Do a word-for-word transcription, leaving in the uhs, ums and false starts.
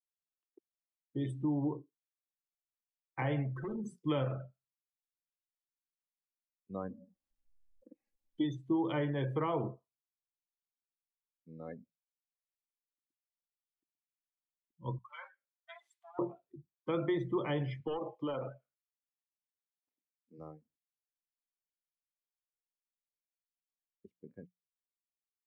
Bist du ein Künstler? Nein. Bist du eine Frau? Nein. Okay. Dann bist du ein Sportler? Nein. Ich bin kein